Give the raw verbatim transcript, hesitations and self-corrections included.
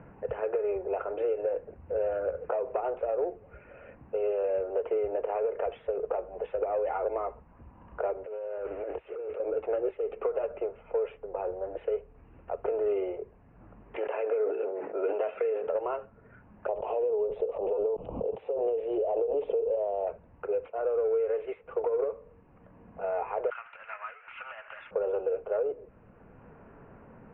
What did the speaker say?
نتهاجر لخمسة كاب بعنصارو نتي نتهاجر كاب كاب سبعة وعقمة كاب منسي productive force تبال منسي أبكندي نتهاجر نفرز درمان كاب هاجر وس خمسة it's نزي على نس كتارو روي resist كقولو هذا خمسة نوعي سمعت أسبوع زلنا تراوي